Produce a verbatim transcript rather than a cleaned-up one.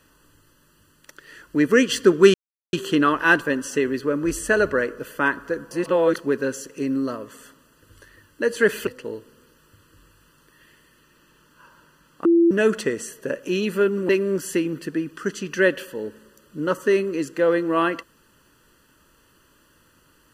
We've reached the week in our Advent series when we celebrate the fact that God is with us in love. Let's reflect a little. I notice that even when things seem to be pretty dreadful, nothing is going right,